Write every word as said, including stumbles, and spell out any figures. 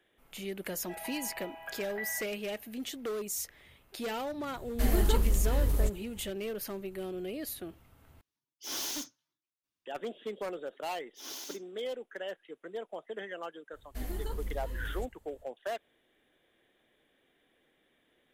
de Educação Física, que é o C R F vinte e dois, que há uma, uma divisão com o Rio de Janeiro, se não me engano, não é isso? Há vinte e cinco anos atrás, o primeiro C R E F, o primeiro Conselho Regional de Educação Física, que foi criado junto com o CONFEP,